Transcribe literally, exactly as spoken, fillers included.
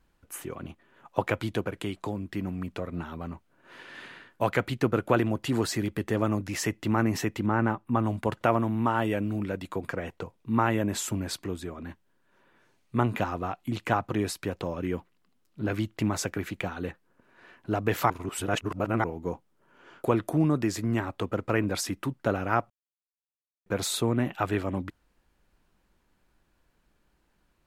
Ho capito perché i conti non mi tornavano. Ho capito per quale motivo si ripetevano di settimana in settimana, ma non portavano mai a nulla di concreto, mai a nessuna esplosione. Mancava il capro espiatorio, la vittima sacrificale, la Befamrus la Shurbanrogo, qualcuno designato per prendersi tutta la rabbia che le persone avevano bisogno.